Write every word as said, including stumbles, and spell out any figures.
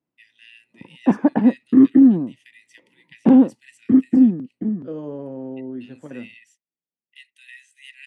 Oh, y se fueron.